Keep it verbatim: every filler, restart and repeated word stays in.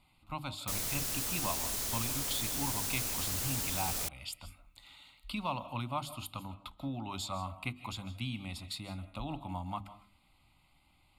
Professori Erkki Kivalo oli yksi Urho Kekkosen henkilääkäreistä. Kivalo oli vastustanut kuuluisaa Kekkosen viimeiseksi jäänyttä ulkomaanmatkaa.